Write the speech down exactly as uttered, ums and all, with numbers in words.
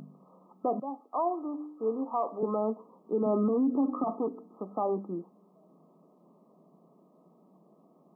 But does all this really help women in a meritocratic society?